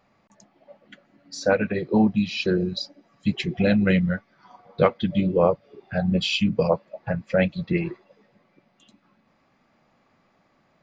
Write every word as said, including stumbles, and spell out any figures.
Saturday oldies shows feature Glenn Raymer, Doctor Doo-Wop and Miss Shubop, and Frankie Day.